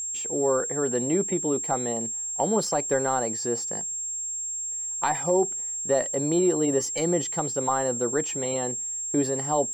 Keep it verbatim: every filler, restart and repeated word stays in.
or, or the new people who come in almost like they're non-existent. I hope that immediately this image comes to mind of the rich man who's in hell